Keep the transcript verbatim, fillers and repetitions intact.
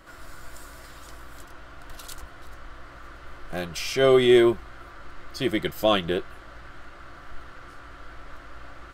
and show you, see if we could find it.